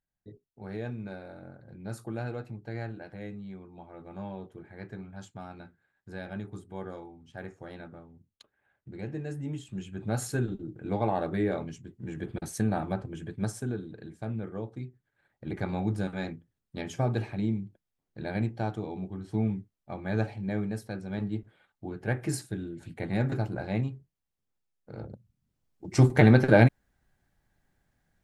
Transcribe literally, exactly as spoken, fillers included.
وهي ان الناس كلها دلوقتي متجهة للاغاني والمهرجانات والحاجات اللي ملهاش معنى، زي اغاني كزبرة ومش عارف وعنبة و... بجد الناس دي مش مش بتمثل اللغة العربية، او مش بت... مش بتمثلنا عامة، مش بتمثل ال- الفن الراقي اللي كان موجود زمان. يعني شوف عبد الحليم، الاغاني بتاعته، او ام كلثوم، او ميادة الحناوي، الناس بتاعت زمان دي، وتركز في ال... في الكلمات بتاعت الاغاني، وتشوف كلمات الاغاني.